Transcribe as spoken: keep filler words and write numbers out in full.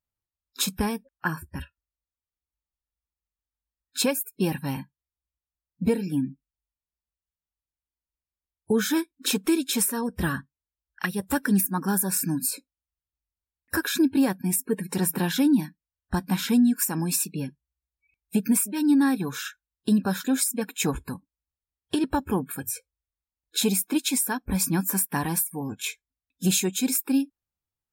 Читает автор. Часть первая. Берлин. Уже четыре часа утра, а я так и не смогла заснуть. Как же неприятно испытывать раздражение по отношению к самой себе. Ведь на себя не наорешь и не пошлешь себя к черту. Или попробовать. Через три часа проснется старая сволочь. Еще через три